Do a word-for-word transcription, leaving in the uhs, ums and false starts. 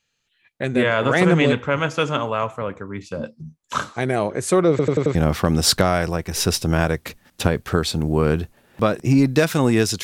And then yeah, that's randomly, what I mean. The premise doesn't allow for like a reset. I know. It's sort of, you know, from the sky like a systematic type person would. But he definitely is a